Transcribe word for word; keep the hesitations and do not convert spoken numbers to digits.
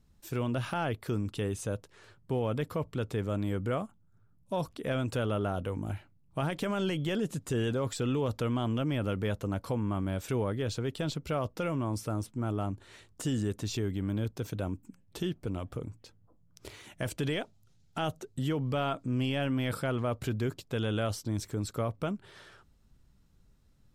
från det här kundcaset, både kopplat till vad ni gör bra och eventuella lärdomar. Och här kan man ligga lite tid och också låta de andra medarbetarna komma med frågor. Så vi kanske pratar om någonstans mellan tio till tjugo minuter för den typen av punkt. Efter det, att jobba mer med själva produkt- eller lösningskunskapen.